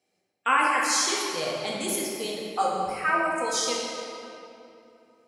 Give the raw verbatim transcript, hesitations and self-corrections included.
I have shifted, and this has been a powerful shift